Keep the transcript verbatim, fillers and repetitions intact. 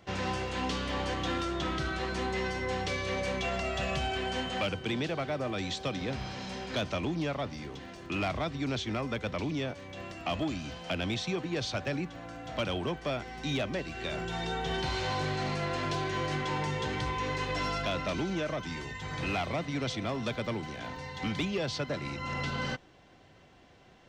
Per primera vegada a la història, Catalunya Ràdio, la Ràdio Nacional de Catalunya, avui en emissió via satèl·lit per Europa i Amèrica. Catalunya Ràdio, la Ràdio Nacional de Catalunya, via satèl·lit.